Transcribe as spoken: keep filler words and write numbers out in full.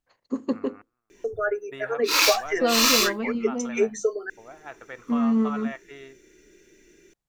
อืม ดีครับ ผมว่า เรารู้สึกว่าไม่ ไม่ ผมว่าอาจจะเป็น ข้อ ข้อแรกที่